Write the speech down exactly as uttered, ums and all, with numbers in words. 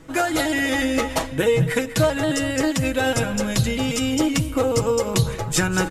गए देख कर राम जी को जनक